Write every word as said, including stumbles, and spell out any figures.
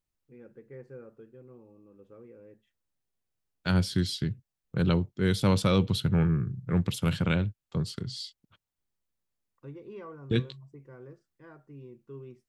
Fíjate que ese dato yo no, no lo sabía, de hecho. Ah, sí, sí. El auto está basado pues en un, en un personaje real. Entonces, Oye, y de hablando de hecho, musicales, ¿a ti tuviste